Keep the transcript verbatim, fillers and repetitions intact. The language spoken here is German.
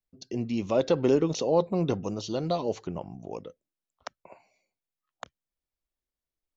in die Weiterbildungsordnung der Bundesländer aufgenommen wurde.